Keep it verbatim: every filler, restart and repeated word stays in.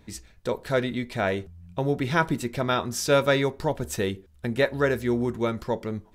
dot co dot U K and we'll be happy to come out and survey your property and get rid of your woodworm problem